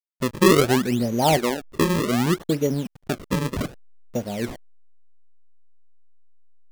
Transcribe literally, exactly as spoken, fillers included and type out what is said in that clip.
Motoren sind in der Lage, Töne im niedrigen Frequenzbereich